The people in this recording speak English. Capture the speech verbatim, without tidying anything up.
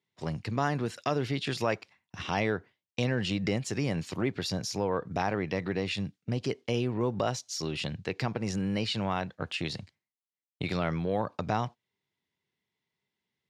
combined with other features like a higher energy density and three percent slower battery degradation, make it a robust solution that companies nationwide are choosing. You can learn more about